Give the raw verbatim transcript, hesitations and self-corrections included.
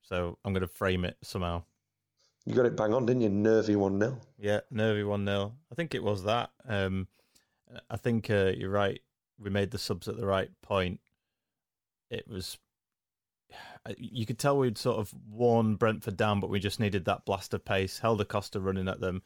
So I'm going to frame it somehow. You got it bang on, didn't you? Nervy one nil. Yeah, nervy one nil. I think it was that. Um, I think uh, you're right. We made the subs at the right point. It was... You could tell we'd sort of worn Brentford down, but we just needed that blast of pace. Held Acosta running at them.